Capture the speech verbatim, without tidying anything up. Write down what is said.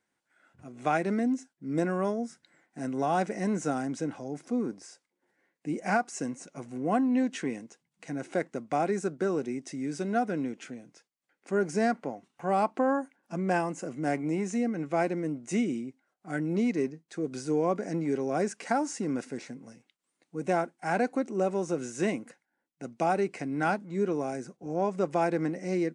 of vitamins, minerals, and live enzymes in whole foods. The absence of one nutrient can affect the body's ability to use another nutrient. For example, proper amounts of magnesium and vitamin D are needed to absorb and utilize calcium efficiently. Without adequate levels of zinc, the body cannot utilize all of the vitamin A it